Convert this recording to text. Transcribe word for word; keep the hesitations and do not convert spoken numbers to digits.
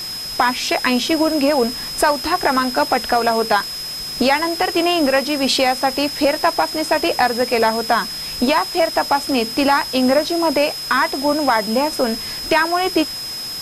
पाचशे ऐंशी गुण घेऊन चौथा क्रमांक पटकावला होता। यानंतर तिने इंग्रजी विषयासाठी फेर तपासणीसाठी अर्ज केला होता। या फेर तपासणीत तिला इंग्रजीमध्ये आठ गुण वाढले असून त्यामुळे ती